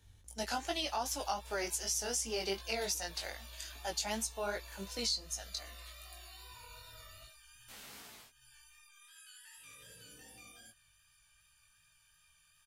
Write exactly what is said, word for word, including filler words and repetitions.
The company also operates Associated Air Center, a transport completion center.